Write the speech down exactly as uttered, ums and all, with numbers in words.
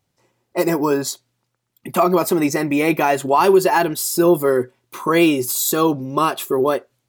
And it was, talking about some of these N B A guys, why was Adam Silver praised so much for what